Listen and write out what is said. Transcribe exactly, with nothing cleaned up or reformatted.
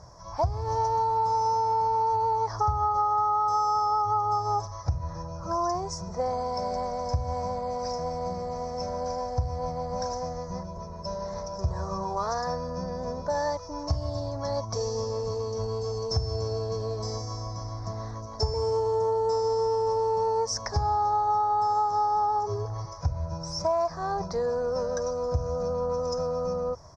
Hey ho, who is there? No one but me, my dear. Please come, say how do.